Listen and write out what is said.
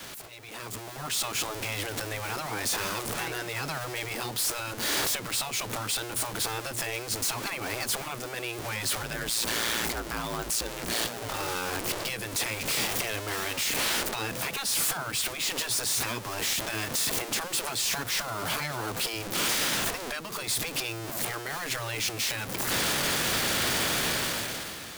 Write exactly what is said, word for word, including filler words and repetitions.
maybe have more social engagement than they would otherwise have, and then the other maybe helps the super social person to focus on other things. And so anyway, it's one of the many ways where there's kind of balance and uh, give and take in a marriage. But I guess first we should just establish that in terms of a structure or hierarchy, I think biblically speaking, your marriage relationship